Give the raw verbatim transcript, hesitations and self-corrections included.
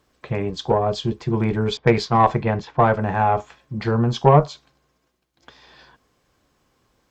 Canadian squads with two leaders facing off against five and a half German squads.